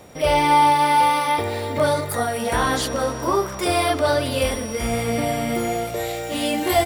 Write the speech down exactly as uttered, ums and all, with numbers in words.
Был кояш, был күкте, был ерде.